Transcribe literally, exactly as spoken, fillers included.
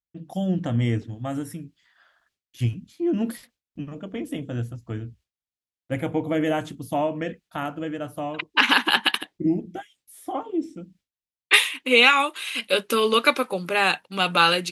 conta mesmo. Mas assim, gente, eu nunca, nunca pensei em fazer essas coisas. Daqui a pouco vai virar, tipo, só mercado, vai virar só fruta e só isso. Real, eu tô louca pra comprar uma bala de